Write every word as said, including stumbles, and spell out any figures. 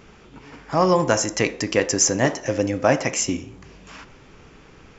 How Long Does IT Take to get to Sennett Avenue By Taxi